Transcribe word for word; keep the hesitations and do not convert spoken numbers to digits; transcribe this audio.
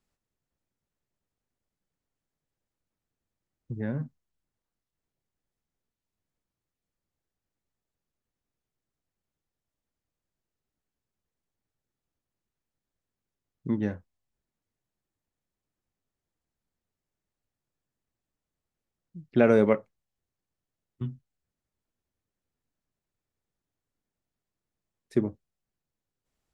Ya. Ya. Claro, de par- Mm. Sí, pues.